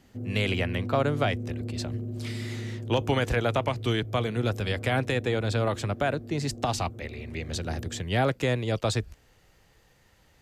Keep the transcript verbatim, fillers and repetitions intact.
neljännen kauden väittelykisan. Loppumetreillä tapahtui paljon yllättäviä käänteitä, joiden seurauksena päädyttiin siis tasapeliin viimeisen lähetyksen jälkeen, jota sitten